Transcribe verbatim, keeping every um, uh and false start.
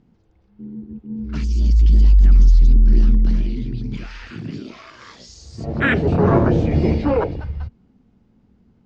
Así es que ya estamos en plan para eliminarlas. ¡Eso solo ha sido yo!